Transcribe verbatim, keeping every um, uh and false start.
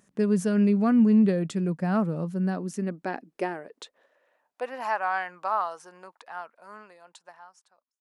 There was only one window to look out of, and that was in a back garret, but it had iron bars and looked out only onto the housetops.